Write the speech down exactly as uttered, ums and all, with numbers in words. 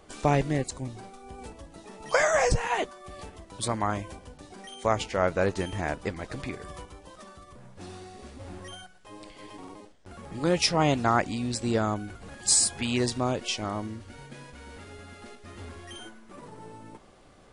five minutes going, where is it? It was on my flash drive that I didn't have in my computer. I'm gonna try and not use the um speed as much. Um,